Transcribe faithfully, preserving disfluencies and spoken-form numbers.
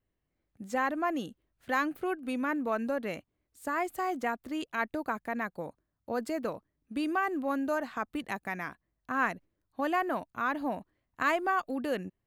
Germany ᱯᱷᱨᱟᱝᱯᱷᱩᱨᱴ ᱵᱤᱢᱟᱱ ᱵᱚᱱᱫᱚᱨ ᱨᱮ ᱥᱟᱭ ᱥᱟᱭ ᱡᱟᱛᱨᱤ ᱟᱴᱚᱠ ᱟᱠᱟᱱᱟ ᱠᱚ ᱚᱡᱮ ᱫᱚ ᱵᱤᱢᱟᱱ ᱵᱚᱱᱫᱚᱨ ᱦᱟᱹᱯᱤᱫ ᱟᱠᱟᱱᱟ ᱟᱨ ᱦᱚᱞᱟᱱᱚᱜ ᱟᱨᱦᱚᱸ ᱟᱭᱢᱟ ᱩᱰᱟᱹᱱ